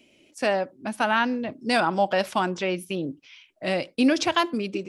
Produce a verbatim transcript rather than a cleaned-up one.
مثلا نمیدونم موقع فاندریزینگ اینو چقدر میدید